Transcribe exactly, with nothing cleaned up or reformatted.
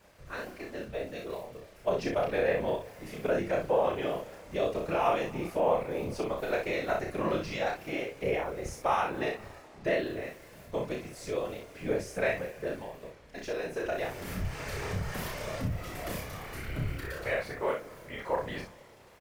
anche del Vende Globe. Oggi parleremo di fibra di carbonio, di autoclave, di forni, insomma quella che è la tecnologia che è alle spalle delle competizioni più estreme del mondo. Eccellenza italiana. Beh, secondo il cornismo